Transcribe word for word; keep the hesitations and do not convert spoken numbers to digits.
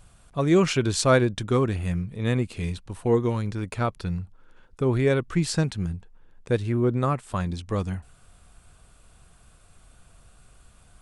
Alyosha decided to go to him in any case before going to the captain, though he had a presentiment that he would not find his brother.